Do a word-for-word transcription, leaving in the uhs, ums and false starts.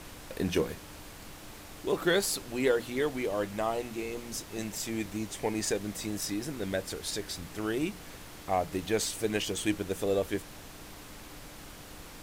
Enjoy. Well, Chris, we are here. We are nine games into the twenty seventeen season. The Mets are six and three. Uh, they just finished a sweep of the Philadelphia